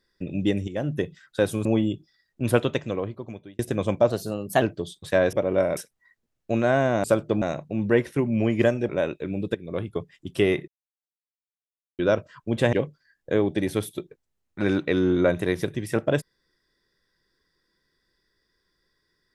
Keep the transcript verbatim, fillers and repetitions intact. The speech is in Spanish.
un bien gigante. O sea, es un, muy, un salto tecnológico, como tú dijiste, no son pasos, son saltos. O sea, es para las, una salto, una- un breakthrough muy grande para el mundo tecnológico y que ayudar. Mucha gente yo, eh, utilizó esto- el- el- la inteligencia artificial para